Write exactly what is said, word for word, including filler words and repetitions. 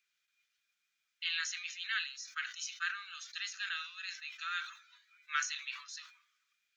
En las semifinales participaron los tres ganadores de cada grupo más el mejor segundo.